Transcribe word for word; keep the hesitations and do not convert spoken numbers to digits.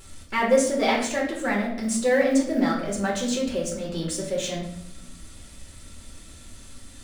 Add this to the extract of rennet and stir into the milk as much as your taste may deem sufficient.